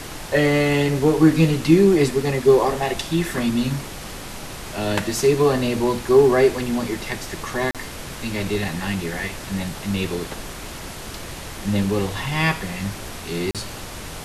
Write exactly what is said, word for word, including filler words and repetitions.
And what we're going to do is we're going to go automatic keyframing, uh, disable enabled, go right when you want your text to crack. I think I did at ninety, right? And then enable it. And then what will happen is